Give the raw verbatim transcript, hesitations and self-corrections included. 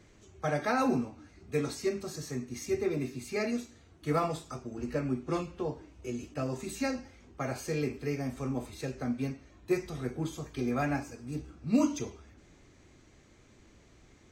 para cada uno de los ciento sesenta y siete beneficiarios que vamos a publicar muy pronto el listado oficial para hacer la entrega en forma oficial también de estos recursos que le van a servir mucho